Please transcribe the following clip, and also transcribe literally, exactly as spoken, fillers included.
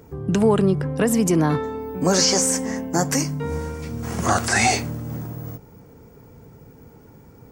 Дворник, разведена. Мы же сейчас на «ты»? На «ты»?